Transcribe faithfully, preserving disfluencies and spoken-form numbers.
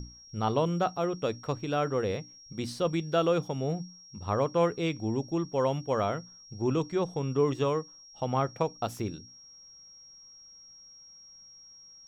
নালন্দা আৰু তক্ষশিলাৰ দৰে বিশ্ববিদ্যালয়সমূহ ভাৰতৰ এই গুৰুকুল পৰম্পৰাৰ গোলকীয় সৌন্দৰ্যৰ সমাৰ্থক আছিল।